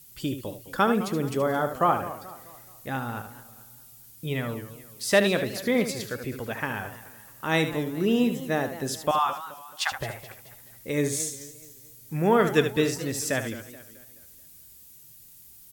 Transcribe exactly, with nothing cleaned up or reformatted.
people coming to enjoy our product, uh, you know, setting up experiences for people to have. I believe that this bot, Chapek, is more of the business savvy